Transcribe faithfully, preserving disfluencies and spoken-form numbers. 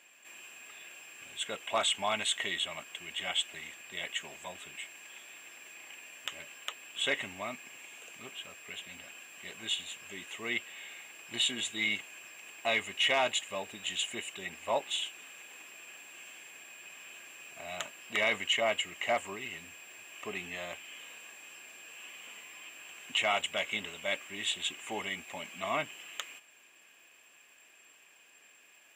It's got plus minus keys on it to adjust the, the actual voltage. Okay. Second one, oops, I've pressed enter. Yeah, this is V three. This is the overcharged voltage is fifteen volts. Uh, the overcharge recovery in putting uh, charge back into the batteries is at fourteen point nine.